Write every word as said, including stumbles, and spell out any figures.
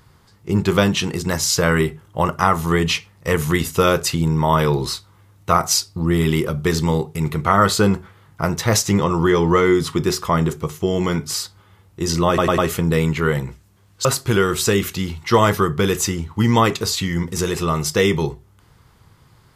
Intervention is necessary on average every thirteen miles. That's really abysmal in comparison, and testing on real roads with this kind of performance is life endangering. First pillar of safety, driver ability, we might assume is a little unstable.